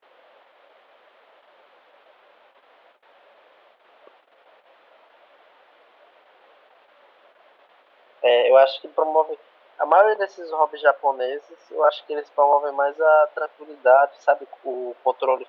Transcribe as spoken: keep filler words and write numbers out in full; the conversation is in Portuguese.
É, eu acho que promove... A maioria desses hobbies japoneses, eu acho que eles promovem mais a tranquilidade, sabe? O controle